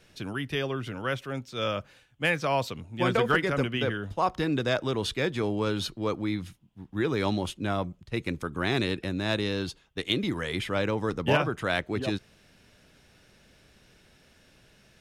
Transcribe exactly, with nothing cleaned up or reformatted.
and retailers and restaurants. Uh, man, it's awesome. You well, know, it's a great time the, to be here. Plopped into that little schedule was what we've really almost now taken for granted, and that is the Indy race right over at the Barber yeah. track, which yep. is